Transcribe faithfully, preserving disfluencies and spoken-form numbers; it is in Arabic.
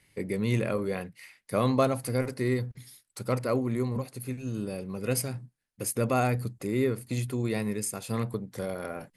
جميل قوي يعني. كمان بقى انا افتكرت ايه، افتكرت اول يوم رحت فيه المدرسه. بس ده بقى كنت ايه في كي جي اتنين يعني لسه، عشان انا كنت